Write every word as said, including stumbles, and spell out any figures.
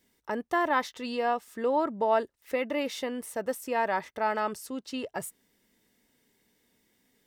अन्ताराष्ट्रिय floorball federation सदस्यराष्ट्राणां सूची अस्ति।